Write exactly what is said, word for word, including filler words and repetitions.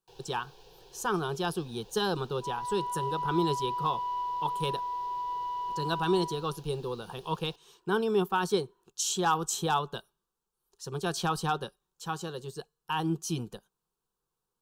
家，上涨家数也这么多家，所以整个盘面的结构 OK 的，整个盘面的结构是偏多的，很 OK。然后你有没有发现，悄悄的，什么叫悄悄的？悄悄的就是安静的，